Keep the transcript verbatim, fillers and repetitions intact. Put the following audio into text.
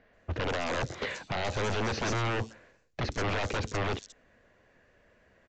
a tak dále. A samozřejmě sleduju ty spolužáky a spolužáky